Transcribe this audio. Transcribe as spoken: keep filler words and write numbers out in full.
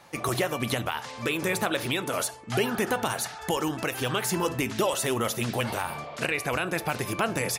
Collado Villalba, veinte establecimientos, veinte tapas, por un precio máximo de dos euros cincuenta. Restaurantes participantes